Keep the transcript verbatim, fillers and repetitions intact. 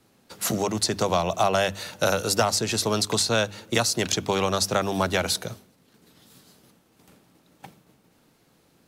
v úvodu citoval, ale e, zdá se, že Slovensko se jasně připojilo na stranu Maďarska.